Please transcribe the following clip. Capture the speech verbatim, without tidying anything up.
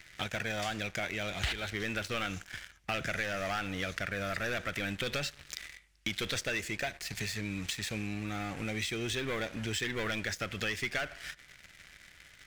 el carrer de davant i, el, i el, les vivendes donen al carrer de davant i al carrer de darrere, pràcticament totes, i tot està edificat. Si, féssim, si som una, una visió d'ocell, veure, d'ocell veurem que està tot edificat,